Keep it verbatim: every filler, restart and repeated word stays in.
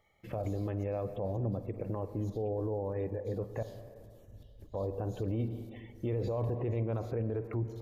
farlo in maniera autonoma, ti prenoti il volo e, e l'hotel, poi tanto lì i resort ti vengono a prendere tutto